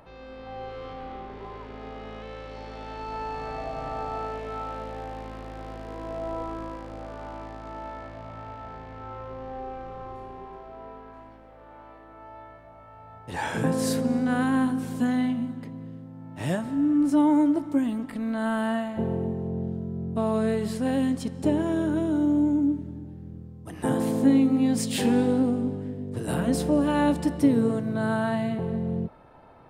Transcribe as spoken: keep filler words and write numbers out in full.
It hurts when I think heaven's on the brink and I always let you down. When nothing is true, the lies will have to do, and I